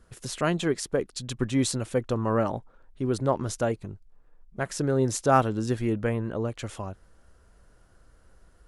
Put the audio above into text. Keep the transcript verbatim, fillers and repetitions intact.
If the stranger expected to produce an effect on Morel, he was not mistaken. Maximilian started as if he had been electrified.